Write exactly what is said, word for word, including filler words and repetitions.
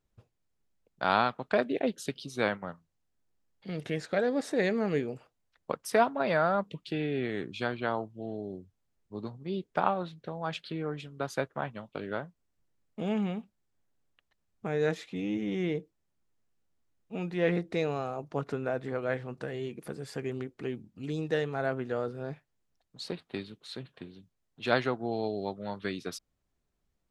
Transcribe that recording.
Ah, qualquer dia aí que você quiser, mano. Hum, Quem escolhe é você, meu amigo. Pode ser amanhã, porque já já eu vou, vou dormir e tal, então acho que hoje não dá certo mais não, tá ligado? Uhum. Mas acho que um dia a gente tem uma oportunidade de jogar junto aí, fazer essa gameplay linda e maravilhosa, né? Com certeza, com certeza. Já jogou alguma vez assim?